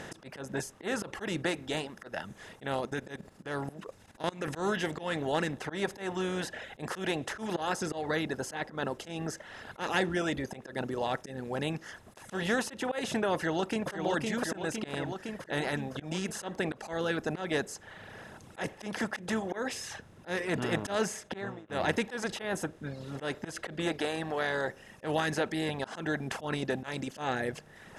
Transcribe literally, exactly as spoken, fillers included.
because this is a pretty big game for them. You know, they're on the verge of going one and three if they lose, including two losses already to the Sacramento Kings. I really do think they're going to be locked in and winning. For your situation, though, if you're looking for more juice in this game and, and you need something to parlay with the Nuggets, I think you could do worse. It, mm. it does scare me, though. I think there's a chance that like this could be a game where it winds up being one hundred twenty to ninety-five.